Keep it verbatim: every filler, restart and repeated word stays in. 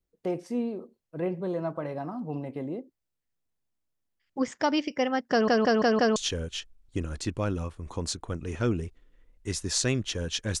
Taxi rent में लेना पड़ेगा ना घूमने के लिए? उसका भी फिक्र मत करो करो करो करो करो Church, united by love and consequently holy, is the same church as